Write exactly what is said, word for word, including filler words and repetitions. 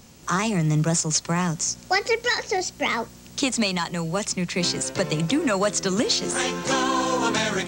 iron than Brussels sprouts. What's a Brussels sprout? Kids may not know what's nutritious, but they do know what's delicious. Franco American.